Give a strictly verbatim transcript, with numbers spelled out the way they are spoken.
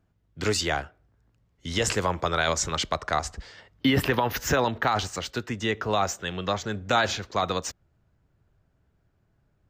Друзья, если вам понравился наш подкаст, и если вам в целом кажется, что эта идея классная, мы должны дальше вкладываться